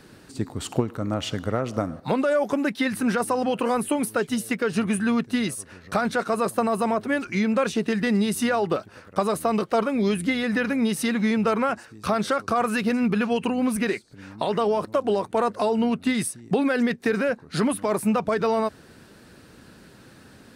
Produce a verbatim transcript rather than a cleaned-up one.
Сколько наших граждан. Мұндай ауқымды келісім жасалып отырған соң статистика жүргізілуі тиіс. Қанша Қазақстан азаматы мен ұйымдар шетелден несие алды. Қазақстандықтардың өзге елдердің несиелік ұйымдарына қанша қарыз екенін біліп отыруымыз керек. Алдағы уақытта бұл ақпарат алынуы тиіс. Бұл мәліметтерді жұмыс барысында пайдаланады.